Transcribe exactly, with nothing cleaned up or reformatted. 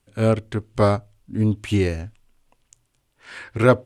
heurte pas une pierre.